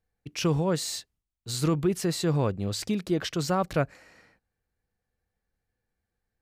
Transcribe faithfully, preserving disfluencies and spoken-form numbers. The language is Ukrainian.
чогось, зроби це сьогодні, оскільки якщо завтра